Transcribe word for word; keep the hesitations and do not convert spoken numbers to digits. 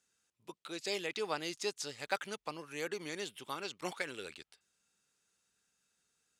بہٕ کۭژیٛاہ لٹہِ ونے ژےٚ ژٕ ہیٚککھ نہٕ پنُن ریڑٕ میٲنس دکانس برٛونٛہہ کنہ لٲگتھ؟